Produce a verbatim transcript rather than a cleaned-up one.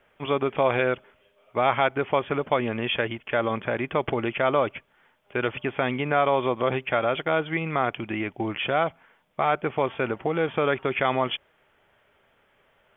امامزاده طاهر و حد فاصله پایانه شهید کلانتری تا پل کلاک. ترافیک سنگین در آزادراه کرج قزوین، محدوده گلشهر و حد فاصله پل اسارک تا کمال.